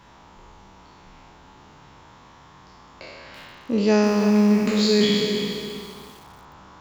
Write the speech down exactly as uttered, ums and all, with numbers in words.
я пузырь